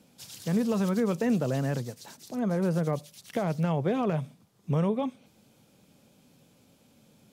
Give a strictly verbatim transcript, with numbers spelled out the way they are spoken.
ja nüüd laseme kõigepealt endale energiat. Paneme ühesõnaga käed näo peale, mõnuga.